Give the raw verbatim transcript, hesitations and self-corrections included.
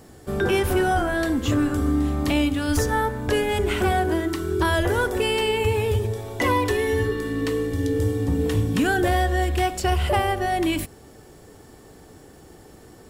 If you're untrue, angels up in heaven are looking at you. You'll never get to heaven if